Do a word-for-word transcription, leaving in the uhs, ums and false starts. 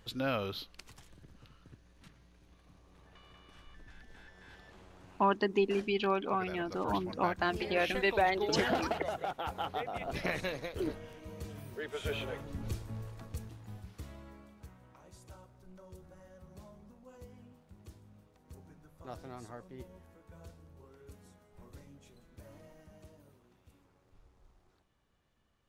his nose. Orada deli bir rol oynuyordu. Onu oradan biliyorum ve bence çok iyi. Repositioning. Nothing on heartbeat.